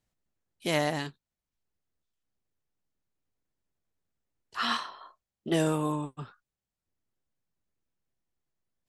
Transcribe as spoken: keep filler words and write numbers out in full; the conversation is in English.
Yeah. No.